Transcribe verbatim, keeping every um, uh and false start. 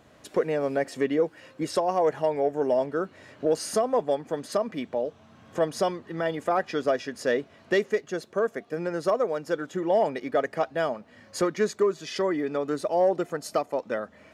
putting in on the next video, you saw how it hung over longer. Well, some of them, from some people, from some manufacturers I should say, they fit just perfect, and then there's other ones that are too long that you got to cut down. So it just goes to show you, you know, there's all different stuff out there.